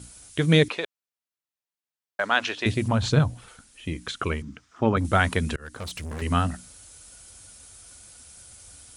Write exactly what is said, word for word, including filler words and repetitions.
Give me a kiss. I am agitated myself, she exclaimed, falling back into her customary manner.